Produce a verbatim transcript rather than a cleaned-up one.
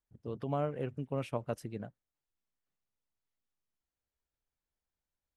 তো তোমার এরকম কোনো শখ আছে কিনা?